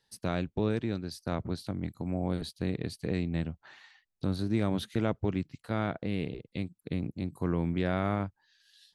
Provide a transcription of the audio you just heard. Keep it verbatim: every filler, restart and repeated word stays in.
está el poder y donde está pues también como este, este dinero. Entonces, digamos que la política eh, en, en, en Colombia